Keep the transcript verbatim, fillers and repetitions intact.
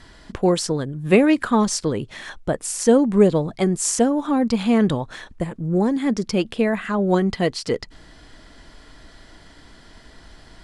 Porcelain, very costly, but so brittle and so hard to handle that one had to take care how one touched it.